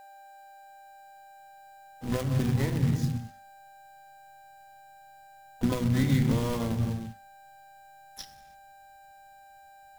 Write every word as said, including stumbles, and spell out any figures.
جنب الإنس المالديف. اه